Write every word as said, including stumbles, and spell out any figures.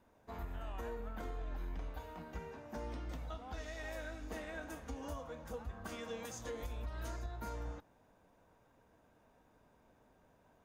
A man and a woman come together straight.